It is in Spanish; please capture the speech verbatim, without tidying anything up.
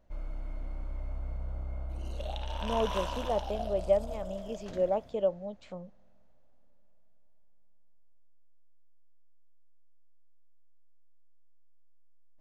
No, yo sí la tengo, ella es mi amiga y si yo la quiero mucho.